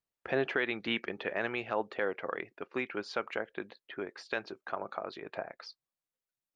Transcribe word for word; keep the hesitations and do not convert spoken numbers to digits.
Penetrating deep into enemy-held territory, the fleet was subjected to extensive kamikaze attacks.